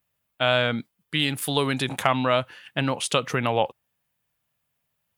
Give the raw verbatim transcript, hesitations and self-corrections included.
um, being fluent in camera and not stuttering a lot.